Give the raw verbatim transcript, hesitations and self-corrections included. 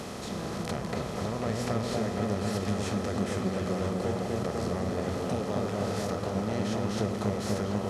roku tak zwany towar z taką mniejszą szybkością.